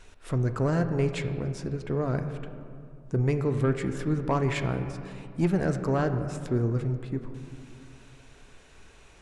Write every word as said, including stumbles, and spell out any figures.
From the glad nature whence it is derived, the mingled virtue through the body shines, even as gladness through the living pupil.